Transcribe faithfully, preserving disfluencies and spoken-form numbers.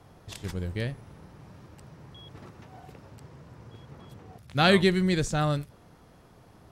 Stupid, okay? Now no. You're giving me the silent